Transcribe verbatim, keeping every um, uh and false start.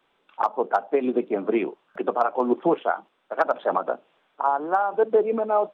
από τα τέλη Δεκεμβρίου και το παρακολουθούσα, κατά ψέματα, αλλά δεν περίμενα ότι